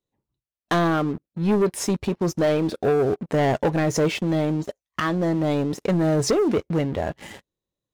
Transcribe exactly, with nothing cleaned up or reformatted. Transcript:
um, you would see people's names or their organization names and their names in the Zoom window.